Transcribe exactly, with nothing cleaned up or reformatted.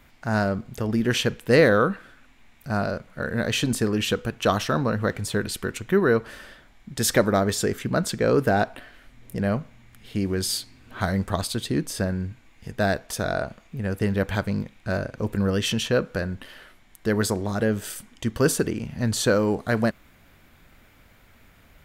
uh, the leadership there, uh, or I shouldn't say leadership, but Josh Ermler, who I considered a spiritual guru, discovered obviously a few months ago that, you know, he was hiring prostitutes, and that, uh, you know, they ended up having an open relationship, and there was a lot of duplicity. And so I went